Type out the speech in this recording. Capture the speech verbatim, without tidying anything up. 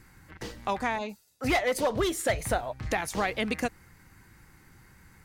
Okay? Yeah, it's what we say so. That's right. And because